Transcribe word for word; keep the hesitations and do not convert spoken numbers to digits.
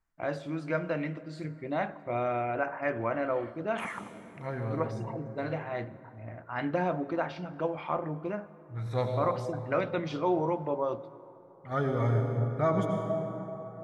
عايز فلوس جامده ان انت تصرف هناك، فلا حلو. انا لو كده ايوه نروح ايوه. ساحل السنه دي عادي، يعني عن دهب وكده عشان الجو حر وكده. بالظبط. فاروح ساحل لو انت مش جو اوروبا برضه. ايوه ايوه. لا بص،